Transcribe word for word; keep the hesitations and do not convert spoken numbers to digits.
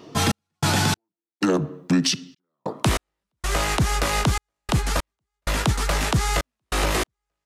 That bitch.